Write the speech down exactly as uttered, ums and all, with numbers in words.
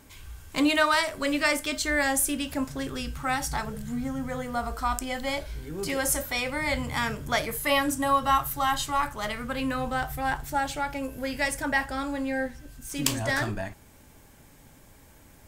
And you know what? When you guys get your uh, C D completely pressed, I would really, really love a copy of it. Do us a favor and um, let your fans know about Flash Rock. Let everybody know about Flash Rock. And will you guys come back on when your C D's yeah, I'll done? I'll come back.